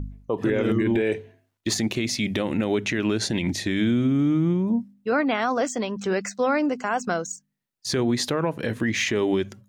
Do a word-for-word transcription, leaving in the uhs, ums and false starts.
Hope you're having a good day. Just in case you don't know what you're listening to... You're now listening to Exploring the Cosmos. So we start off every show with